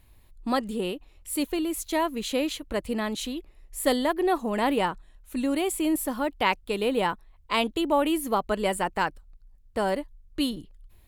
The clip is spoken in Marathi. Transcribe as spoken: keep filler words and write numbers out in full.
मध्ये सिफिलीसच्या विशेष प्रथिनांशी संलग्न होणाऱ्या फ्लुरेसिनसह टॅग केलेल्या अँटीबॉडीज वापरल्या जातात, तर पी.